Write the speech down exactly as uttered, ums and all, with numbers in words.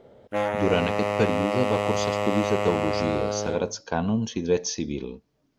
Durant aquest període va cursar estudis de teologia, sagrats cànons i dret civil.